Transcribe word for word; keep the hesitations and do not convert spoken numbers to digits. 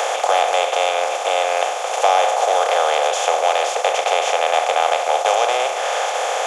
grant making in five core areas. So one is education and economic mobility,